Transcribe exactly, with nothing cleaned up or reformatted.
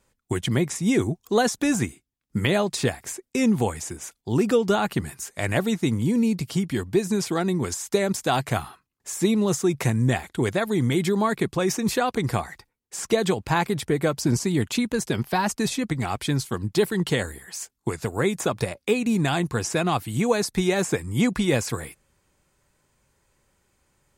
which makes you less busy. Mail checks, invoices, legal documents, and everything you need to keep your business running with Stamps dot com. Seamlessly connect with every major marketplace and shopping cart. Schedule package pickups and see your cheapest and fastest shipping options from different carriers, with rates up to eighty-nine percent off U S P S and U P S rates.